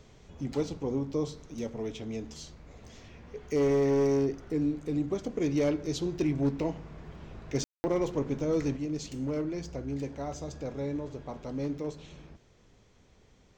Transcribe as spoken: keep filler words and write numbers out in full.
impuestos, productos y aprovechamientos. Eh, el, el impuesto predial es un tributo que se cobra a los propietarios de bienes inmuebles, también de casas, terrenos, departamentos,